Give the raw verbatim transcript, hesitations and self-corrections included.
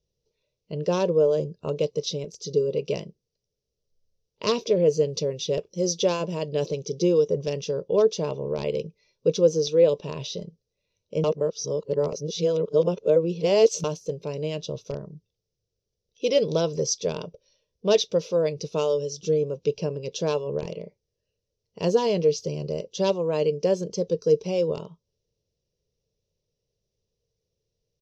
And God willing, I'll get the chance to do it again. After his internship, his job had nothing to do with adventure or travel writing, which was his real passion. In a Boston financial firm. He didn't love this job, much preferring to follow his dream of becoming a travel writer. As I understand it, travel writing doesn't typically pay well.